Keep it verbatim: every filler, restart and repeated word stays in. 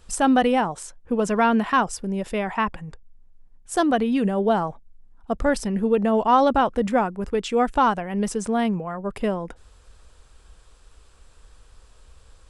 Somebody else, who was around the house when the affair happened. Somebody you know well. A person who would know all about the drug with which your father and Missus Langmore were killed.